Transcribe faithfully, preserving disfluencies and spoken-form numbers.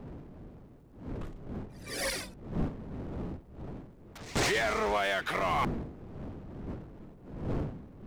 Первая кровь!